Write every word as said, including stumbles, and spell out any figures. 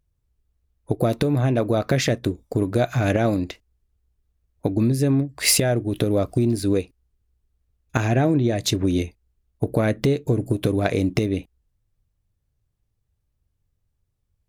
Okwate omuhanda gwa kashatu kuruga aha rawundi, ogumizemu kuhitsya aha ruguuto rwa Queensway. Aha rawundi ya Kibuye okwate oruguuto rwa Entebbe.